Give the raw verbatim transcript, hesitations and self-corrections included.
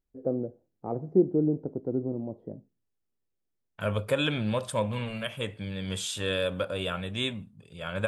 استنى، على اساس ايه بتقول لي انت كنت هتضمن الماتش يعني؟ انا بتكلم الماتش مضمون من ناحيه، من- مش ب- يعني دي يعني ده